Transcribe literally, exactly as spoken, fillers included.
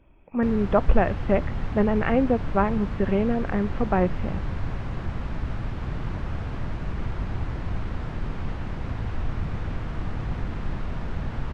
man den Doppler-Effekt, wenn ein Einsatzwagen mit Sirene an einem vorbeifährt.